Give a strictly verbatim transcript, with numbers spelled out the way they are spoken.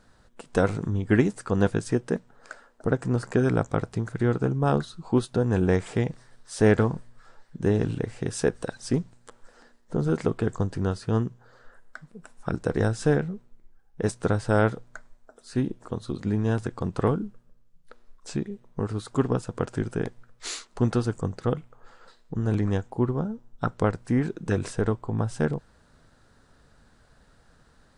quitar mi grid con F siete para que nos quede la parte inferior del mouse justo en el eje cero del eje Z, ¿sí? Entonces lo que a continuación faltaría hacer es trazar, ¿sí?, con sus líneas de control, ¿sí?, por sus curvas a partir de puntos de control, una línea curva a partir del cero coma cero.